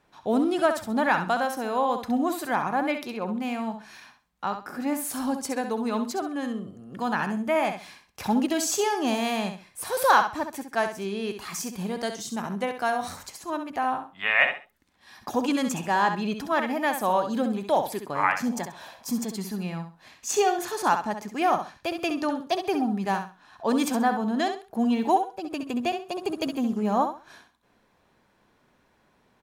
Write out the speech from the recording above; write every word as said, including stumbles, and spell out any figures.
언니가 전화를 안 받아서요. 동호수를 알아낼 길이 없네요. 아, 그래서 제가 너무 염치 없는 건 아는데 경기도 시흥에 서서 아파트까지 다시 데려다 주시면 안 될까요? 아, 죄송합니다. 예? 거기는 제가 미리 통화를 해놔서 이런 일 또 없을 거예요. 진짜 진짜 죄송해요. 시흥 서서 아파트고요. 땡땡동 땡땡호입니다. 언니 전화번호는 공일공 땡땡땡땡 땡땡땡땡이고요.